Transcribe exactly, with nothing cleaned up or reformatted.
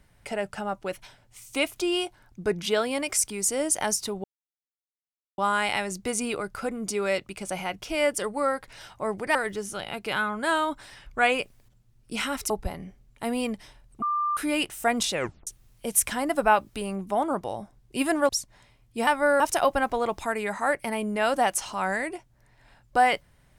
could have come up with fifty bajillion excuses as to why I was busy or couldn't do it because I had kids or work or whatever, just like, I don't know, right? You have to open. I mean, create friendships. It's kind of about being vulnerable. Even you have to open up a little part of your heart, and I know that's hard, but